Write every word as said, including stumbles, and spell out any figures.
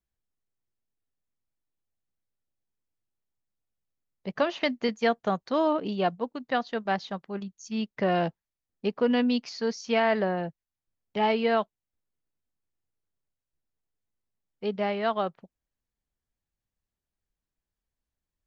Mais comme je viens de te dire tantôt, il y a beaucoup de perturbations politiques, euh, économiques, sociales. euh, d'ailleurs, et d'ailleurs, euh, pour-